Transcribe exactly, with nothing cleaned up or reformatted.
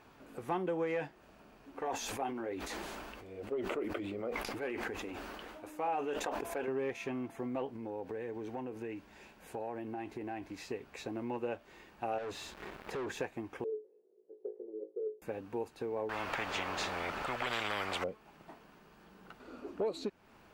Vanderweer Cross Van Reet. Yeah, very pretty piggy, mate. Very pretty. A father topped the Federation from Melton Mowbray, was one of the four in nineteen ninety-six, and a mother has two second clubs, a second and a third fed, both to our own pigeons. Yeah, good winning lines, mate. What's the